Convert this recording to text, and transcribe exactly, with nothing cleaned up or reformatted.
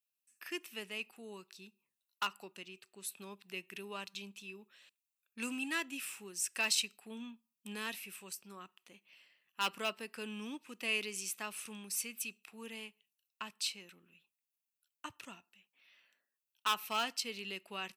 Cât vedeai cu ochii, acoperit cu snopi de grâu argintiu, lumina difuz, ca și cum n-ar fi fost noapte, aproape că nu puteai rezista frumuseții pure a cerului. Aproape. Afacerile cu